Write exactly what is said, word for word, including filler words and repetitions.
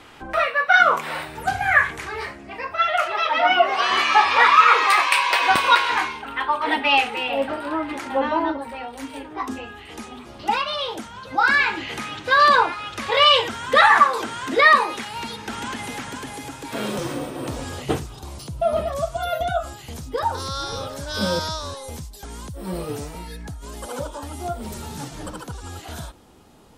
Hoy, babaw! Ano na? Nagkapalo na ka rin! Ako ko na, bebe. Ready? One, two, three, go! Blow! Go!